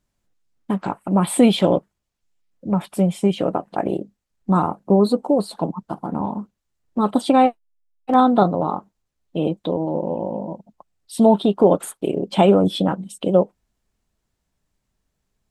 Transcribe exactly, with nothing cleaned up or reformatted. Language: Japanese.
なんか、まあ水晶、まあ普通に水晶だったり、まあローズコースとかもあったかな。まあ私が選んだのは、えっと、スモーキークォーツっていう茶色い石なんですけど、